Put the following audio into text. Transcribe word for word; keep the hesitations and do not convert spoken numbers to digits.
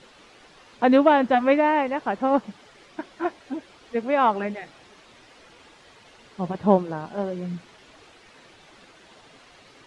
อนุบาลจำไม่ได้นะขอโทษนึกไม่ออกเลยเนี่ยอ๋อประถมเหรอเออยัง